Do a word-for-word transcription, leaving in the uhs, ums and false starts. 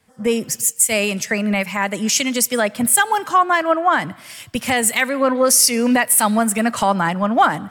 They say in training I've had that you shouldn't just be like, can someone call nine one one? Because everyone will assume that someone's going to call nine one one.